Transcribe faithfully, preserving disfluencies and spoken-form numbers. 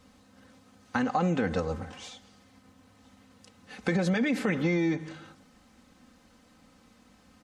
and under-delivers. Because maybe for you,